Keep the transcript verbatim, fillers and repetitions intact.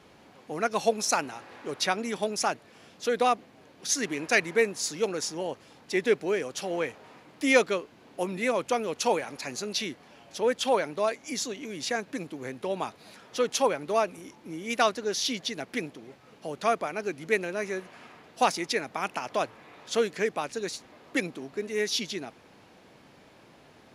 哦，那个风扇啊，有强力风扇，所以它柿饼在里面使用的时候绝对不会有臭味。第二个，我们里面有装有臭氧产生器。所谓臭氧的话，意思因为现在病毒很多嘛，所以臭氧的话，你你遇到这个细菌啊、病毒，哦，它会把那个里面的那些化学键啊把它打断，所以可以把这个病毒跟这些细菌啊